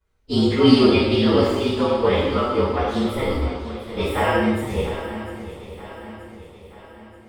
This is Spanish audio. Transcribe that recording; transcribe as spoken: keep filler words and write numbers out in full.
incluido un epílogo escrito por el propio Joaquín Sabina, de Sara Mensajera.